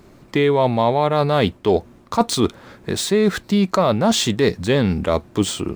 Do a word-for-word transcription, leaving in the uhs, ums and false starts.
定は回らないと、かつセーフティーカーなしで全ラップ数